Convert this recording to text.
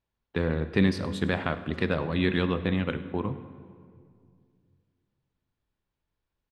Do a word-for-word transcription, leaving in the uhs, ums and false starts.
تنس أو سباحة قبل كده أو أي رياضة تانية غير الكورة؟